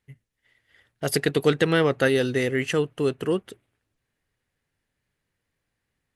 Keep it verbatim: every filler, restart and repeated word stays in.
Hasta que tocó el tema de batalla, el de Reach Out to the Truth.